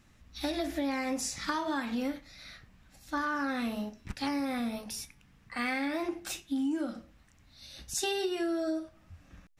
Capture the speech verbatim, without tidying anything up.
Hello friends, how are you? Fine, thanks. And you? See you.